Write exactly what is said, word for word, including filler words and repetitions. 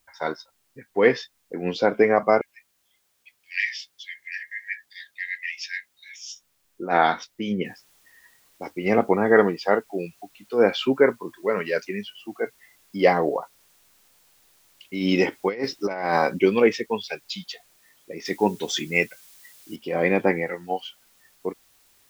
la salsa. Después, en un sartén aparte, las piñas. Las piñas las pones a caramelizar con un poquito de azúcar, porque bueno, ya tienen su azúcar y agua. Y después, la, yo no la hice con salchicha, la hice con tocineta. Y qué vaina tan hermosa.